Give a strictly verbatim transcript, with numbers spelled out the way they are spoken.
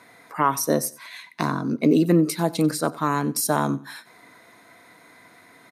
process, um, and even touching upon some